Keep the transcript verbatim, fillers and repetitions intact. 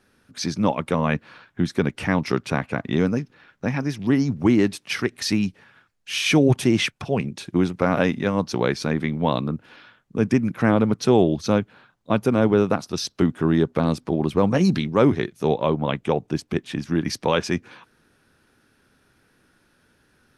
because he's not a guy who's going to counter-attack at you. And they, they had this really weird, tricksy, shortish point who was about eight yards away, saving one, and they didn't crowd him at all. So I don't know whether that's the spookery of Bazball as well. Maybe Rohit thought, oh my God, this pitch is really spicy.